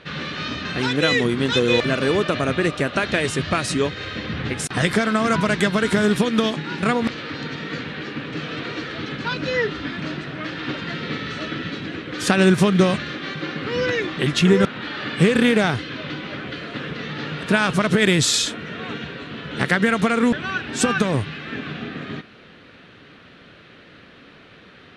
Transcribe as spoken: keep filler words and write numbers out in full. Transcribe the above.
Hay un gran movimiento de la rebota para Pérez, que ataca ese espacio. La dejaron ahora para que aparezca del fondo Ramón. Sale del fondo el chileno Herrera. Atrás para Pérez. La cambiaron para Ru Soto.